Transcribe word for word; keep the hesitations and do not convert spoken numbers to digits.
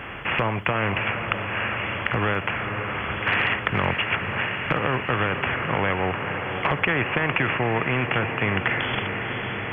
sometimes red knobs, uh, red level. Okay, thank you for interesting